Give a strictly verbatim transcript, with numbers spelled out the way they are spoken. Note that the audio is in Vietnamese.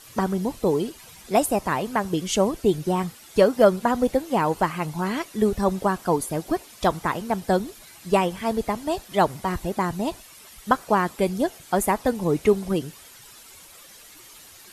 ba mươi mốt tuổi, lái xe tải mang biển số Tiền Giang, chở gần ba mươi tấn gạo và hàng hóa lưu thông qua cầu Xẻo Quýt trọng tải năm tấn, dài hai mươi tám mét, rộng ba phẩy ba mét, bắc qua kênh Nhất ở xã Tân Hội Trung, huyện